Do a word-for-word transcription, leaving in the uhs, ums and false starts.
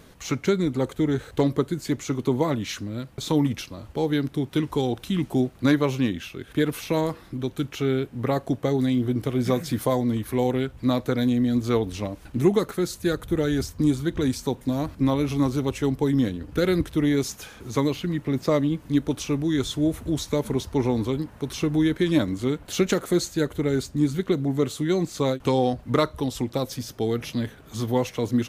Przyczyny, dla których tą petycję przygotowaliśmy, są liczne. Powiem tu tylko o kilku najważniejszych. Pierwsza dotyczy braku pełnej inwentaryzacji fauny i flory na terenie Międzyodrza. Druga kwestia, która jest niezwykle istotna, należy nazywać ją po imieniu. Teren, który jest za naszymi plecami, nie potrzebuje słów, ustaw, rozporządzeń, potrzebuje pieniędzy. Trzecia kwestia, która jest niezwykle bulwersująca, to brak konsultacji społecznych, zwłaszcza z mieszkańcami